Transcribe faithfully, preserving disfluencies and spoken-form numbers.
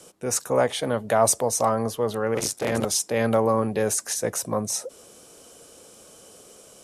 This collection of gospel songs was released as a stand-alone disc six months later.